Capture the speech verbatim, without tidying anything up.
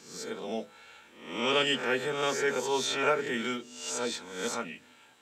けれども、未だに大変な生活を強いられている被災者の皆さんに、